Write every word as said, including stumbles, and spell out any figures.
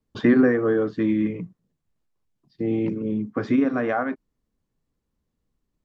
posible, digo yo, si, si, pues sí, es la llave.